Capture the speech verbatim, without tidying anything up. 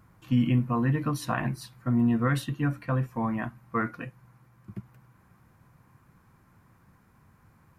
Key in Political Science from University of California, Berkeley.